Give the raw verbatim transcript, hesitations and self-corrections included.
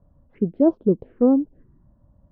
She just looked firm